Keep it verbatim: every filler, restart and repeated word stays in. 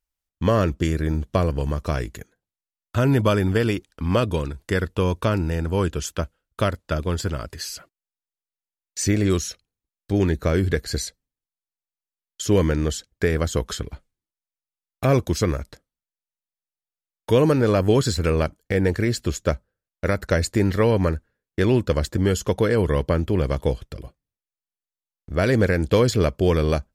Maanpiirin palvoma kaiken. Hannibalin veli Magon kertoo kanneen voitosta Karthagon senaatissa. Silius, Puunika yhdeksäs. Suomennos Teeva Soksala. Alkusanat. Kolmannella vuosisadalla ennen Kristusta ratkaistiin Rooman ja luultavasti myös koko Euroopan tuleva kohtalo. Välimeren toisella puolella